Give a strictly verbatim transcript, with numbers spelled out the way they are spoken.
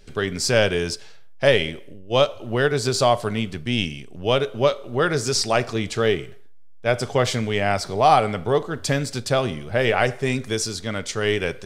Braden said is, hey, what, where does this offer need to be? What, what, where does this likely trade? That's a question we ask a lot. And the broker tends to tell you, hey, I think this is going to trade at